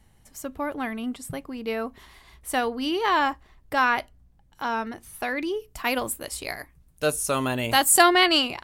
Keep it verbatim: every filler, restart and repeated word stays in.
support learning just like we do. So we uh, got um, thirty titles this year. That's so many. That's so many.